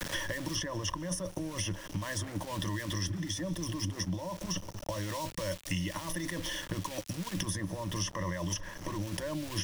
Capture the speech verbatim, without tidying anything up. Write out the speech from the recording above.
Em Bruxelas começa hoje mais um encontro entre os dirigentes dos dois blocos, a Europa e a África, com muitos encontros paralelos. Perguntamos